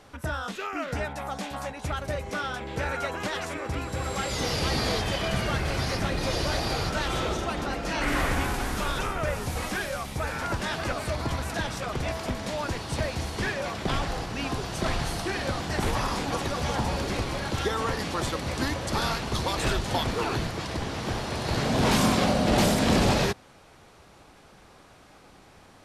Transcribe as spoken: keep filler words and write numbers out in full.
Time. Be damned if I lose and they try to take mine. Gotta get cash, you deep on a rifle. Rifle, take a spot, take a rifle, rifle, blast, strike like that. Keep you fine, face, yeah. Right to the after, so to a slasher. If you wanna chase, yeah, I won't leave a trace, yeah. Get ready for some big time clusterfuckery.